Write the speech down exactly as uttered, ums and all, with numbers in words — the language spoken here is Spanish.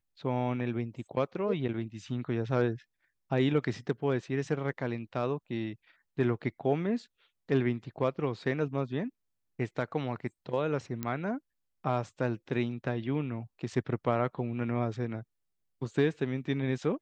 son el veinticuatro y el veinticinco, ya sabes. Ahí lo que sí te puedo decir es el recalentado que de lo que comes, el veinticuatro o cenas más bien, está como que toda la semana hasta el treinta y uno que se prepara con una nueva cena. ¿Ustedes también tienen eso?